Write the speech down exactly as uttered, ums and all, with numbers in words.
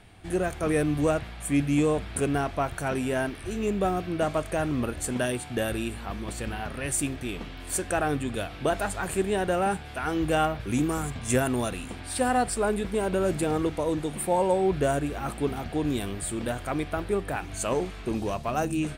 Segera kalian buat video kenapa kalian ingin banget mendapatkan merchandise dari Hamosena Racing Team sekarang juga. Batas akhirnya adalah tanggal lima Januari. Syarat selanjutnya adalah jangan lupa untuk follow dari akun-akun yang sudah kami tampilkan. So, tunggu apa lagi?